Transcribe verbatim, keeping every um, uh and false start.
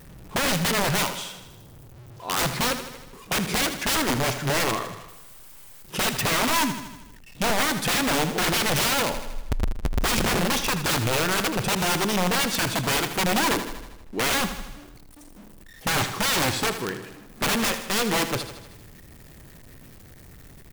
Who's in the house? I can't, I can't tell you, Mister Miller. Can't tell me? You won't tell me or go to jail. There's been mischief done here, and I don't intend to have any nonsense about it from you. Well, he was clearly slippery, but I'm not angry at the